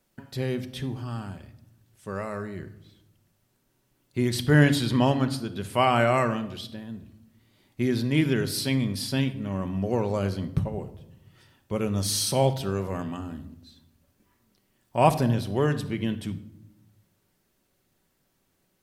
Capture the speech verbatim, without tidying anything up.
octave too high for our ears. He experiences moments that defy our understanding. He is neither a singing saint nor a moralizing poet, but an assaulter of our minds. Often his words begin to